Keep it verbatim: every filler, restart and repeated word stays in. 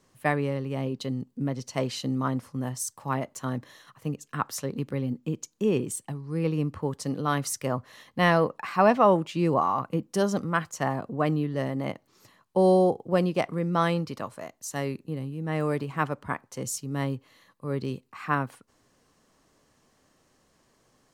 very early age and meditation, mindfulness, quiet time. I think it's absolutely brilliant. It is a really important life skill. Now, however old you are, it doesn't matter when you learn it or when you get reminded of it. So, you know, you may already have a practice, you may already have